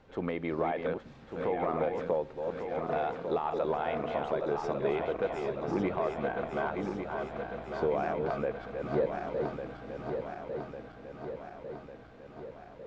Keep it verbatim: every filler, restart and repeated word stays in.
to maybe write a program that's called uh, last align or something like this someday, but that's really hard math. So I haven't done that yet.